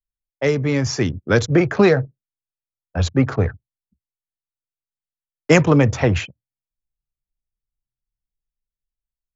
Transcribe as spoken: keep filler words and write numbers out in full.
A, B, and C. Let's be clear. Let's be clear. Implementation.